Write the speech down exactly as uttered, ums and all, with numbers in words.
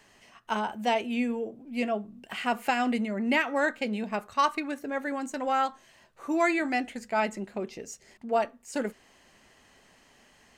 uh, that you, you know, have found in your network and you have coffee with them every once in a while. Who are your mentors, guides, and coaches? What sort of